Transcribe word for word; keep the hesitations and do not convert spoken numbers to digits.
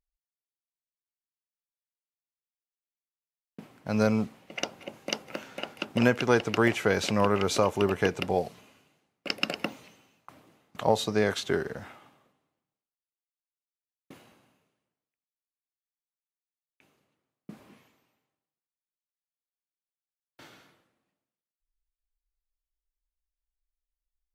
and then manipulate the breech face in order to self-lubricate the bolt. Also the exterior.